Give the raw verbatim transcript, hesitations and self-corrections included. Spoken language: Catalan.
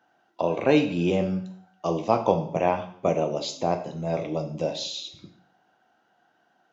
El rei Guillem el va comprar per a l'estat neerlandès.